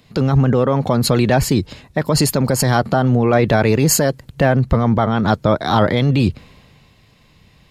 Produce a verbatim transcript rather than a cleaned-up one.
tengah mendorong konsolidasi ekosistem kesehatan mulai dari riset dan pengembangan atau R and D.